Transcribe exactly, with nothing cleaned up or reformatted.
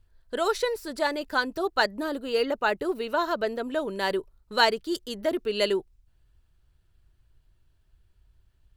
Roshan Suzanne ఖాన్తో పద్నాలుగు ఏళ్ల పాటు వివాహ బంధంలో ఉన్నారు, వారికి ఇద్దరు పిల్లలు.